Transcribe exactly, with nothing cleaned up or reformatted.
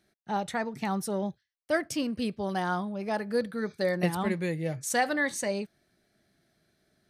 uh, tribal council. thirteen people now. We got a good group there now. It's pretty big, yeah. Seven are safe.